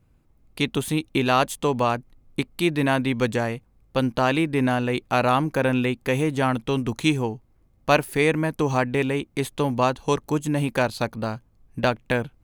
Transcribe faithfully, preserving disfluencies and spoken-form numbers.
ਕੀ ਤੁਸੀਂ ਇਲਾਜ ਤੋਂ ਬਾਅਦ ਇੱਕੀ ਦਿਨਾਂ ਦੀ ਬਜਾਏ ਪੰਤਾਲੀ ਦਿਨਾਂ ਲਈ ਆਰਾਮ ਕਰਨ ਲਈ ਕਹੇ ਜਾਣ ਤੋਂ ਦੁਖੀ ਹੋ ਪਰ ਫਿਰ ਮੈਂ ਤੁਹਾਡੇ ਲਈ ਇਸ ਤੋਂ ਬਾਅਦ ਹੋਰ ਕੁੱਝ ਨਹੀਂ ਕਰ ਸਕਦਾ? ਡਾਕਟਰ